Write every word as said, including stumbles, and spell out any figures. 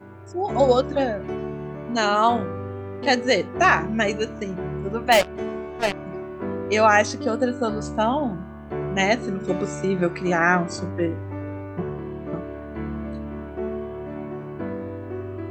Ou outra. Não. Quer dizer, tá, mas assim, tudo bem. Eu acho que outra solução, né, se não for possível criar um super